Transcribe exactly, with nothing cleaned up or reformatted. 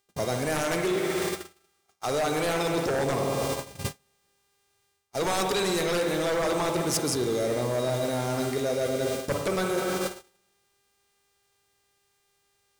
അതങ്ങനെയാണെങ്കിൽ അത് അങ്ങനെയാണ് നമുക്ക് തോന്നണം. അത് മാത്രമേ ഞങ്ങൾ ഞങ്ങൾ അത് മാത്രം ഡിസ്കസ് ചെയ്തു. കാരണം അത് അങ്ങനെ ആണെങ്കിൽ അത് അങ്ങനെ പെട്ടെന്ന്